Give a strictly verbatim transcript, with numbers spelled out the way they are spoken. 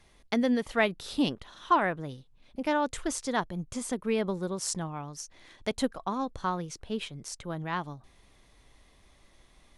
And then the thread kinked horribly and got all twisted up in disagreeable little snarls that took all Polly's patience to unravel.